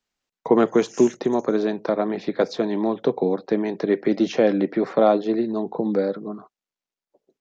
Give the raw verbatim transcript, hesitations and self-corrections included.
Come quest'ultimo presenta ramificazioni molto corte mentre i pedicelli più fragili non convergono.